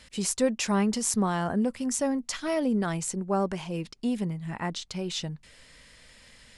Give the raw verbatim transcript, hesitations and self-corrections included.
She stood trying to smile and looking so entirely nice and well-behaved even in her agitation.